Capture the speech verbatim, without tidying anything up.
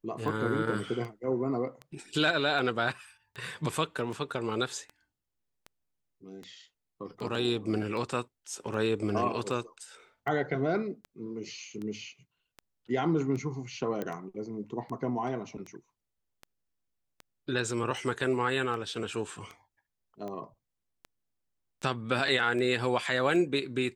لا فكر انت، يا انا كده هجاوب انا بقى. لا لا، انا ب... بفكر بفكر مع نفسي. ماشي، فكر قريب و... من القطط، قريب من اه القطط. بالظبط. حاجة كمان، مش مش يا عم مش بنشوفه في الشوارع، لازم تروح مكان معين عشان نشوفه. لازم اروح مكان معين علشان اشوفه. اه. طب يعني هو حيوان بي...